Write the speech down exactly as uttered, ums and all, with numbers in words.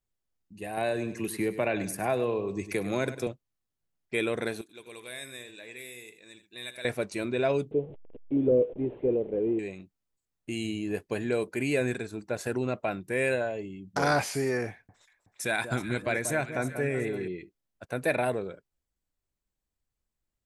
ya inclusive paralizado, disque muerto, que lo, resu- lo colocan en el aire, en, el- en la calefacción del auto y lo, que lo reviven. Y después lo crían y resulta ser una pantera y bueno, Así es. o sea, me parece bastante, bastante raro, ¿verdad?